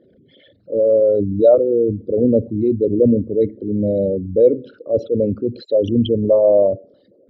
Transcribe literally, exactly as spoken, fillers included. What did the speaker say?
iar împreună cu ei derulăm un proiect prin BERD, astfel încât să ajungem la